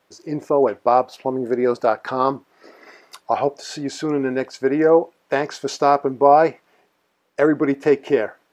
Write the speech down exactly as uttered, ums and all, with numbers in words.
It's info at bobs plumbing videos dot com. I hope to see you soon in the next video. Thanks for stopping by. Everybody take care.